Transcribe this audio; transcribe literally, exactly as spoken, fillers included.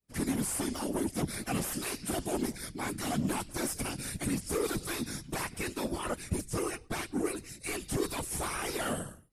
Couldn't even see my way from, and a snake jumped on me. My God, not this time. And he threw the thing back in the water. He threw it back really into the fire.